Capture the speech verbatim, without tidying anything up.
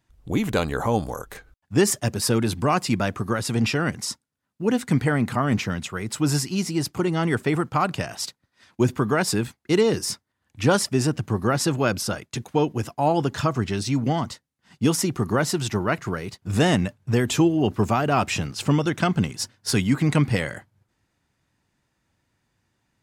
We've done your homework. This episode is brought to you by Progressive Insurance. What if comparing car insurance rates was as easy as putting on your favorite podcast? With Progressive, it is. Just visit the Progressive website to quote with all the coverages you want. You'll see Progressive's direct rate, then their tool will provide options from other companies so you can compare.